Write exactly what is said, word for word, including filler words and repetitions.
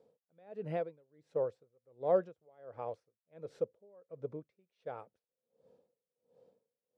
Imagine having the resources of the largest wirehouses and the support of the boutique shops